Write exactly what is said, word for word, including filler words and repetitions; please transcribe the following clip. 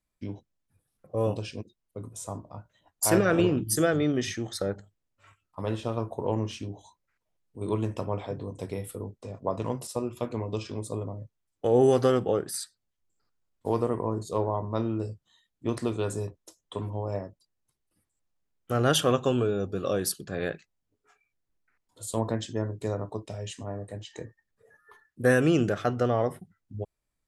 شيوخ. اه. مرضاش يقول لك بس عم قاعد سمع بيقول مين سمع مين من الشيوخ ساعتها؟ عمال يشغل قرآن وشيوخ، ويقول لي انت ملحد وانت كافر وبتاع. وبعدين قمت اصلي الفجر، ما رضاش يقوم يصلي معايا. وهو ضارب ايس. هو ضرب ايس، اه، وعمال يطلق غازات طول ما هو قاعد. ملهاش علاقة م- بالايس متهيألي. بس هو ما كانش بيعمل كده، انا كنت عايش معاه ما كانش كده. ده مين ده؟ حد انا اعرفه؟